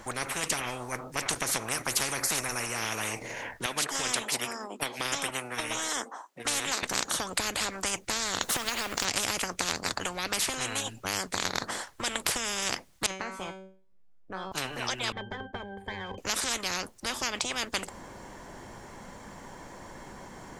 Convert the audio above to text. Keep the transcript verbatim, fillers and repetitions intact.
คุณนัทเพื่อจะเอาวัตถุประสงค์เนี้ยไปใช้วัคซีนอะไรยาอะไรแล้วมันควรจะพิจารณาออกมาเป็นยังไงเมนหลักของการทำ data ของการทำ เอ ไอ ต่างๆอ่ะหรือว่า machine learning ต่างๆมันคือ data set เนาะแล้วอันเนี้ยมันต้องเป็นไฟล์แล้วคืออันเนี้ยด้วยความที่มันเป็น